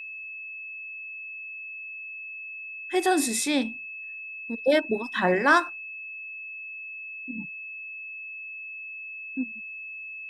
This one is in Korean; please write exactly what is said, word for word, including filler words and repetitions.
회전 수시? 왜 뭐가 달라? 음, 음.